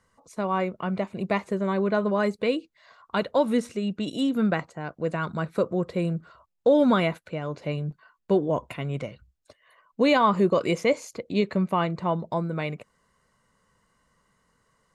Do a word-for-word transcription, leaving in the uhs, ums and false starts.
So I, I'm definitely better than I would otherwise be. I'd obviously be even better without my football team or my F P L team, but what can you do? We are Who Got the Assist. You can find Tom on the main account.